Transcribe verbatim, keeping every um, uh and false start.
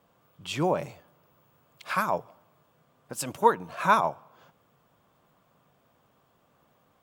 Joy. How? That's important. How?